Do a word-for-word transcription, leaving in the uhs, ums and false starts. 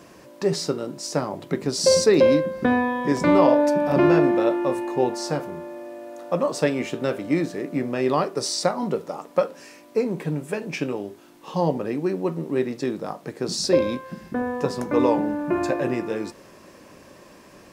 dissonant sound because C is not a member of chord seven. I'm not saying you should never use it, you may like the sound of that, but in conventional harmony we wouldn't really do that because C doesn't belong to any of those.